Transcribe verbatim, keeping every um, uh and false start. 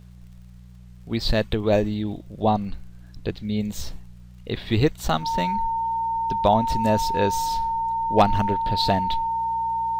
we set the value one. That means if we hit something, the bounciness is one hundred percent.